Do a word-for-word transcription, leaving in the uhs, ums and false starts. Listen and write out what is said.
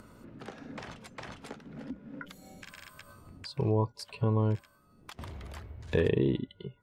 So what can I... Hey.